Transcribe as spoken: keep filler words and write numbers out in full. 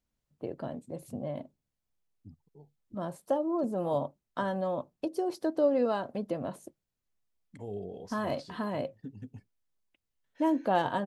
っていう感じですね。まあ、スター・ウォーズもあの一応一通りは見てます。おー、素晴らしい。はい、はい。なんかあ